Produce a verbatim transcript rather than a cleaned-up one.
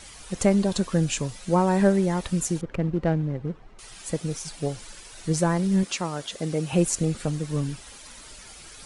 "Attend Doctor Grimshaw, while I hurry out and see what can be done, Mabel," said Missus Ward, resigning her charge, and then hastening from the room.